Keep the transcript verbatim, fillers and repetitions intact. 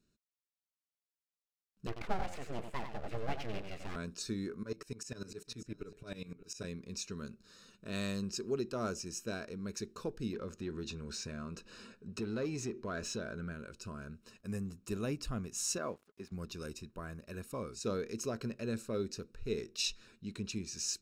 The chorus is an effect that was originally designed to make things sound as if two people are playing the same instrument. And what it does is that it makes a copy of the original sound, delays it by a certain amount of time, and then the delay time itself is modulated by an L F O. So it's like an L F O to pitch. You can choose the